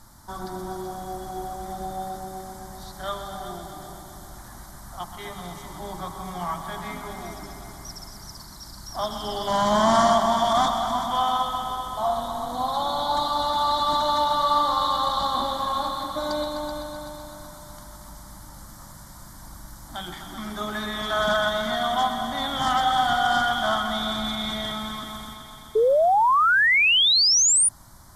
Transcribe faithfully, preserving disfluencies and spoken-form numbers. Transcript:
استووا أقيموا صفوفكم واعتدلوا الله أكبر الله أكبر الحمد لله رب العالمين.